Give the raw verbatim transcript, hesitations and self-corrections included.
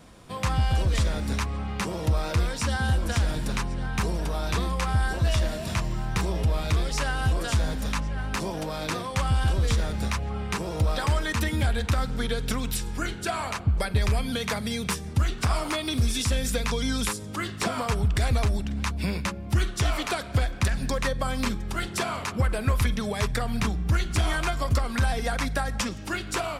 They talk with the truth, but they won't make a mute. How many musicians then go use? Kuma wood, Ghana wood. Hmm. If you talk back, them go they bang you. What I know if you do, I come do. Me I not go come lie, I be touch you.